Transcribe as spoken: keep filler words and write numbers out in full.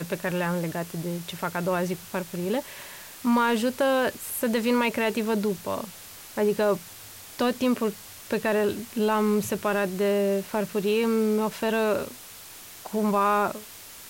pe care le am legate de ce fac a doua zi cu farfurile, mă ajută să devin mai creativă după. Adică tot timpul pe care l-am separat de farfurii îmi oferă cumva